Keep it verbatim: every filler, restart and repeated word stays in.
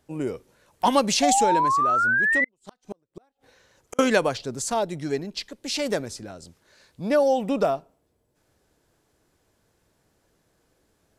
oluyor. Ama bir şey söylemesi lazım. Bütün bu saçmalıklar öyle başladı. Sadi Güven'in çıkıp bir şey demesi lazım. Ne oldu da